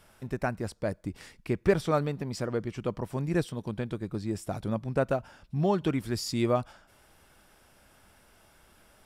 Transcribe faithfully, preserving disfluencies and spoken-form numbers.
tanti aspetti che personalmente mi sarebbe piaciuto approfondire e sono contento che così è stato. Una puntata molto riflessiva,